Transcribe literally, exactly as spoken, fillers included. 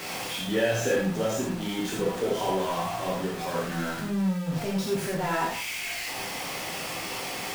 Yes, and blessed be to the pohala of your partner. Mm, thank you for that.